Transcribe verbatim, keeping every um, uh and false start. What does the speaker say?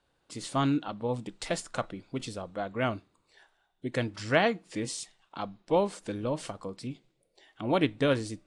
It is found above the test copy, which is our background. We can drag this above the law faculty, and what it does is it